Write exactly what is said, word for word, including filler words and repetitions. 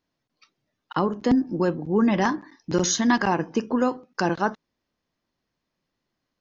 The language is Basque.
Aurten webgunera dozenaka artikulu kargatu dituzte.